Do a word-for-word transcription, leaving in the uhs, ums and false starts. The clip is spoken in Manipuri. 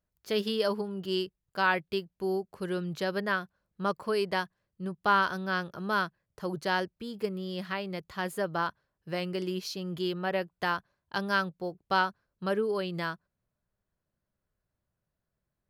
ꯆꯍꯤ ꯑꯍꯨꯝꯒꯤ ꯀꯥꯔꯇꯤꯛꯄꯨ ꯈꯨꯔꯨꯝꯖꯕꯅ ꯃꯈꯣꯏꯗ ꯅꯨꯄꯥ ꯑꯉꯥꯡ ꯑꯃ ꯊꯧꯖꯥꯜ ꯄꯤꯒꯅꯤ ꯍꯥꯏꯅ ꯊꯥꯖꯕ ꯕꯦꯡꯒꯥꯂꯤꯁꯤꯡꯒꯤ ꯃꯔꯛꯇ ꯑꯉꯥꯡ ꯄꯣꯛꯄ, ꯃꯔꯨꯑꯣꯏꯅ